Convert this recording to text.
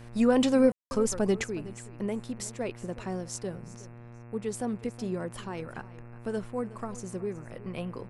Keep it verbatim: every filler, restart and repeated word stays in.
You enter the river close by the trees, and then keep straight for the pile of stones, which is some fifty yards higher up, for the ford crosses the river at an angle.